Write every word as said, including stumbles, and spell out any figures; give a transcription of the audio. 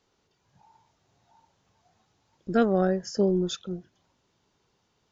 давай солнышко